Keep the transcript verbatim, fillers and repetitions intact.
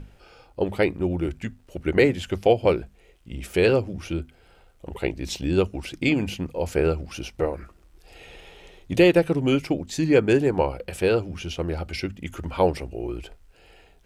omkring nogle dybt problematiske forhold i faderhuset, omkring dets leder Ruth Evensen og faderhusets børn. I dag der kan du møde to tidligere medlemmer af faderhuset, som jeg har besøgt i Københavnsområdet.